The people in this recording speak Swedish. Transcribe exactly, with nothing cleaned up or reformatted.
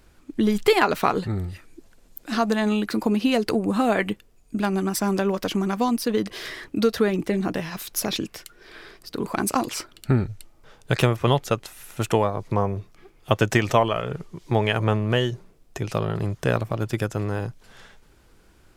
lite i alla fall. Mm. Hade den liksom kommit helt ohörd bland en massa andra låtar som man har vant sig vid, då tror jag inte den hade haft särskilt stor chans alls. Mm. Jag kan väl på något sätt förstå att man att det tilltalar många, men mig tilltalar den inte i alla fall. Jag tycker att den är